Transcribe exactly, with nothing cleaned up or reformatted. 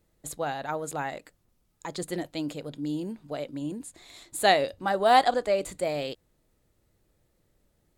this word, I was like, I just didn't think it would mean what it means. So my word of the day today